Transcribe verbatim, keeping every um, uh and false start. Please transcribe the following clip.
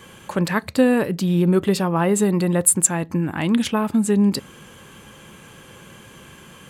Kontakte, die möglicherweise in den letzten Zeiten eingeschlafen sind.